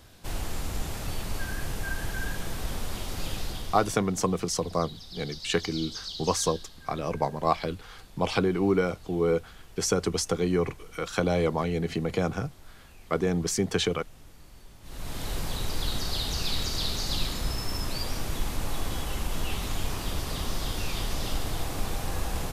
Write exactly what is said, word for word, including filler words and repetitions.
عادة بنصنف السرطان يعني بشكل مبسط على أربع مراحل. المرحلة الأولى هو لساته بس تغير خلايا معينة في مكانها، بعدين بس ينتشر